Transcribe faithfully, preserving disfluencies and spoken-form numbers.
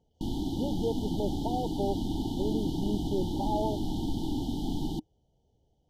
Your grip is most powerful when it is used to empower